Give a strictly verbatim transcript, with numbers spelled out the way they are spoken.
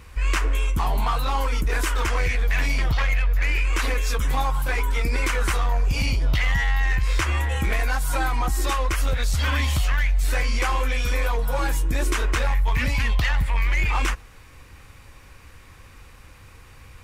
On my lonely, that's the way to be. Catch a pump faking niggas on E. Man, I signed my soul to the streets. Say you only live once, this the death for me. I'm